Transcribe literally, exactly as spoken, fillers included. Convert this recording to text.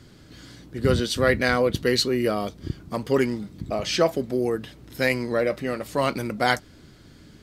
because it's right now it's basically uh, I'm putting a shuffleboard thing right up here in the front and in the back.